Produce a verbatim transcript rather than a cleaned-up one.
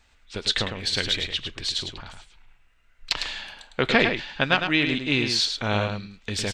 that's currently associated with this toolpath. Okay, and that really is um, is